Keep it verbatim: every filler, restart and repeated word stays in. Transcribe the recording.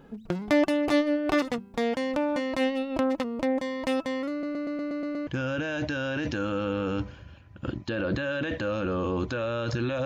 Da da da da da da da da da da da da.